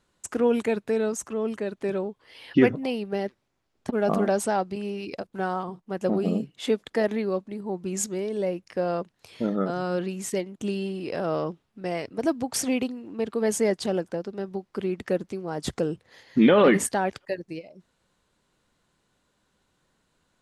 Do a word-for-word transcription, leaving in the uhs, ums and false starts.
Scroll करते रहो, scroll करते रहो। कि बट नहीं, मैं थोड़ा हाँ थोड़ा सा अभी अपना मतलब वही हाँ शिफ्ट कर रही हूँ अपनी हॉबीज में। लाइक हाँ रिसेंटली मैं मतलब बुक्स रीडिंग मेरे को वैसे अच्छा लगता है, तो मैं बुक रीड करती हूँ आजकल। मैंने नर्ड। स्टार्ट कर दिया है।